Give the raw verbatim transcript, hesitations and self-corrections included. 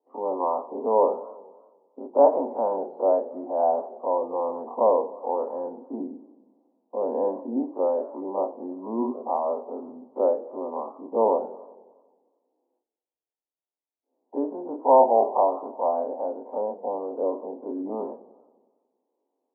to unlock the door. The second kind of strike we have is called Norman Close, or N C. For an N C strike, we must remove the power for the strike to unlock the door. This is a twelve volt power supply that has a transformer built into the unit.